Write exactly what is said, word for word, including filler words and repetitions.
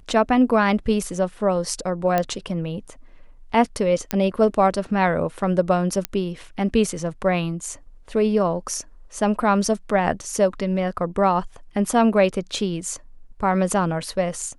Chop and grind pieces of roast or boiled chicken meat. Add to it an equal part of marrow from the bones of beef and pieces of brains, three yolks, some crumbs of bread soaked in milk or broth, and some grated cheese, Parmesan or Swiss.